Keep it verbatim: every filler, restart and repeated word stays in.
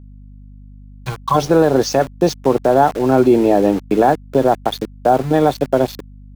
El cost de les receptes portarà una línia d'enfilat per a facilitar-ne la separació.